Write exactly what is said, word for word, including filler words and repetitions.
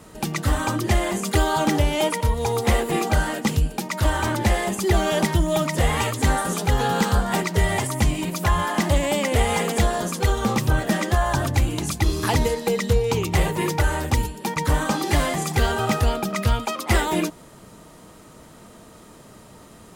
Come, let's go, let's go. Everybody, come, let's go. Let us go and testify. Let us go, for the Lord is good. Hallelujah. Everybody, come, let's go. Come, come, come.